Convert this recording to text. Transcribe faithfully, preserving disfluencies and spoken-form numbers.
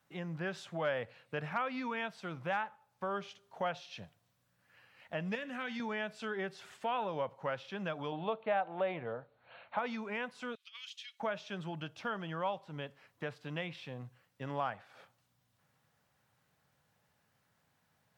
in this way, that how you answer that first question, and then how you answer its follow-up question that we'll look at later, how you answer those two questions will determine your ultimate destination in life.